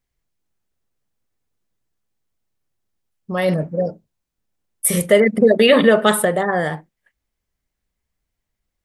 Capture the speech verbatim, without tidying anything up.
Bueno, pero si están entre amigos no pasa nada.